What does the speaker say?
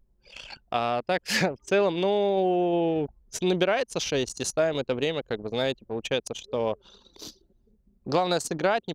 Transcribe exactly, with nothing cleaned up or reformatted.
А так, в целом, ну, с набирается шесть, и ставим это время, как бы, знаете, получается, что главное сыграть, не